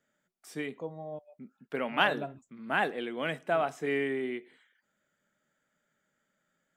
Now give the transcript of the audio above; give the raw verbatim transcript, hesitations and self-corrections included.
Sí. Como, Pero como mal, Orlando. mal. El weón estaba hace